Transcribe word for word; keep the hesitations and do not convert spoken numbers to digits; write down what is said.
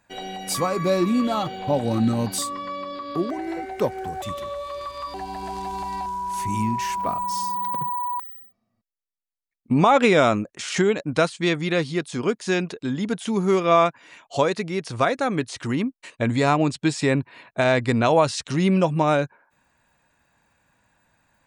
Zwei Berliner Horror-Nerds ohne Doktortitel. Viel Spaß. Marian, schön, dass wir wieder hier zurück sind. Liebe Zuhörer, heute geht's weiter mit Scream, denn wir haben uns ein bisschen äh, genauer Scream nochmal